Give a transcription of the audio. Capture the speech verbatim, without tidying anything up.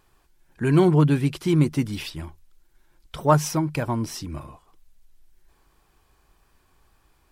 Le nombre de victimes est édifiant. trois cent quarante-six morts.